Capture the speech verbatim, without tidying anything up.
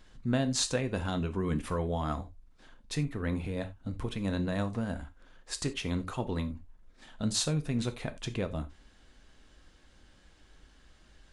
Men stay the Hand of Ruin for a while, tinkering here and putting in a nail there, stitching and cobbling, and so things are kept together.